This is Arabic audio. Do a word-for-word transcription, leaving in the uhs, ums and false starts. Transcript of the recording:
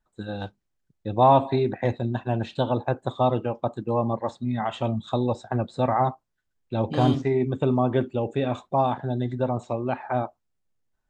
آه، إضافي، بحيث إن إحنا نشتغل حتى خارج أوقات الدوام الرسمية عشان نخلص إحنا بسرعة. لو كان امم. في مثل ما قلت، لو في أخطاء إحنا نقدر نصلحها